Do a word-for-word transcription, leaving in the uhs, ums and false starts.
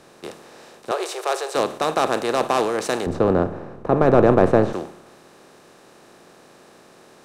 点。然后疫情发生之后，当大盘跌到八五二三点之后呢，它卖到两百三十五。